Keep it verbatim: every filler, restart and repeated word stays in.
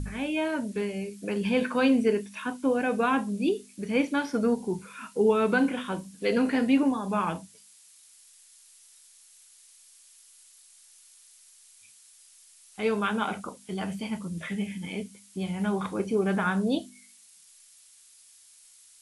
معايا ب... اللي هي الكوينز اللي بتتحط ورا بعض دي، بتهيألي اسمها سودوكو، وبنك الحظ، لانهم كانوا بيجوا مع بعض. ايوه معانا ارقام، لا بس احنا كنا بنتخانق خناقات، يعني انا واخواتي وولاد عمي.